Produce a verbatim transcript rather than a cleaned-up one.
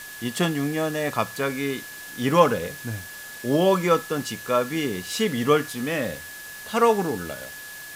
이천육 년에 갑자기 일월에 네. 오억이었던 집값이 십일월쯤에 팔억으로 올라요.